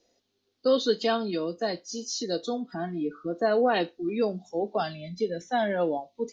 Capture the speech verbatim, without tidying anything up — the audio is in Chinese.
都是将由在机器的中盘里和在外部用喉管连接的散热网不停